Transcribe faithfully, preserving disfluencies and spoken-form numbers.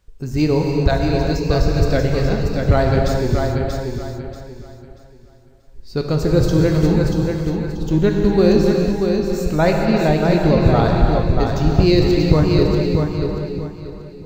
zero, that means this person is studying in a private school. Private school. So consider student two. Student two. Student two is two is slightly likely to apply. His G P A is three point two.